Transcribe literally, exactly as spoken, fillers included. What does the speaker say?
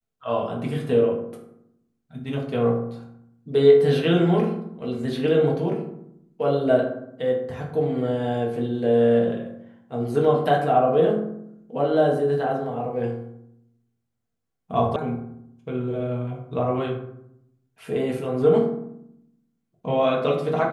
اه اديك اختيارات. اديني اختيارات. بتشغيل النور ولا تشغيل الموتور ولا التحكم آه، في الأنظمة بتاعت العربية ولا زيادة عزم العربية. اعتقد في ال- في العربيه. في ايه في الأنظمة. هو انت قلت في تحكم